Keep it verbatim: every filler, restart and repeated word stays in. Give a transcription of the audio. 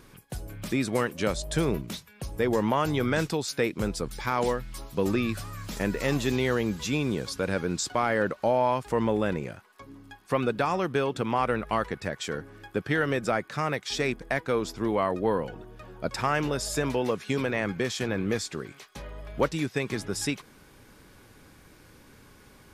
These weren't just tombs. They were monumental statements of power, belief, and engineering genius that have inspired awe for millennia. From the dollar bill to modern architecture, the pyramid's iconic shape echoes through our world, a timeless symbol of human ambition and mystery. What do you think is the secret?